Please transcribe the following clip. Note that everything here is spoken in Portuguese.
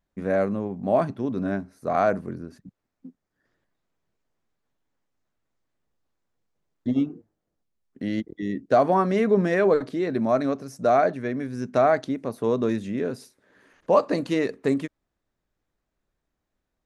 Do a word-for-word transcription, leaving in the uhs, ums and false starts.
Inverno morre tudo, né? As árvores, assim. Sim. E, e tava um amigo meu aqui, ele mora em outra cidade, veio me visitar aqui, passou dois dias. Pô, tem que, tem que